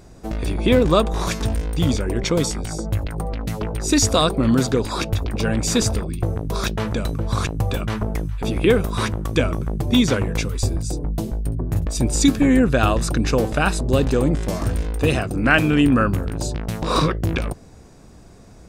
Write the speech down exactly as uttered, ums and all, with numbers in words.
If you hear lub, these are your choices. Systolic members go during systole. Dub, dub. If you hear dub, these are your choices. Since superior valves control fast blood going far, they have mandolin murmurs. Dub.